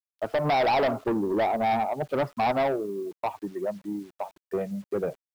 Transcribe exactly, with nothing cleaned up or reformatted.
اسمع العالم كله، لا انا ممكن اسمع انا وصاحبي اللي جنبي وصاحبي التاني كده.